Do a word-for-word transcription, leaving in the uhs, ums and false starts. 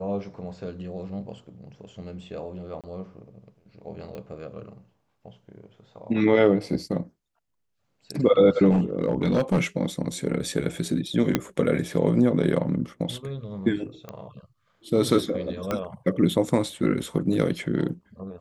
Ah, je commençais à le dire aux gens parce que bon, de toute façon, même si elle revient vers moi, je ne reviendrai pas vers elle, hein. Je pense que ça sert à rien. Ouais, ouais, c'est ça. C'est Bah, elle, c'est en- elle reviendra pas, je pense, hein. Si elle, a si elle a fait sa décision, il ne faut pas la laisser revenir d'ailleurs, même, je pense que oui, non, non, ça sert à rien. ça, Oui, ça, j'ai ça, fait une ça, erreur. ça, le sans fin, si tu la laisses revenir et que, Non, mais